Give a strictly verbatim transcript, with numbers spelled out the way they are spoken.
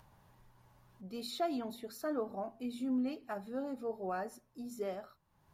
Des Chaillons-sur-Saint-Laurent est jumelée à Veurey-Voroize, Isère.